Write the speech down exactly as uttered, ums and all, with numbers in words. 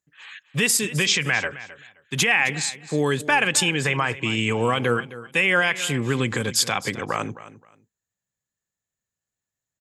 This is, this should matter. The Jags, for as bad of a team as they might be, or under, they are actually really good at stopping the run.